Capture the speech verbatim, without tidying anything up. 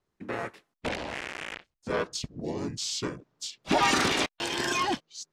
Back. That's one cent.